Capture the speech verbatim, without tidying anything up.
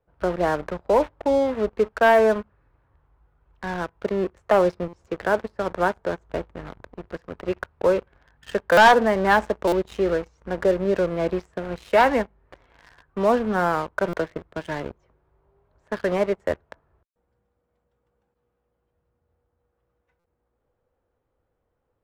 Отправляем в духовку, выпекаем а, при ста восьмидесяти градусах двадцать-двадцать пять минут. И посмотри, какое шикарное мясо получилось. На гарнир у меня рис с овощами. Можно картофель пожарить. Сохраняй рецепт.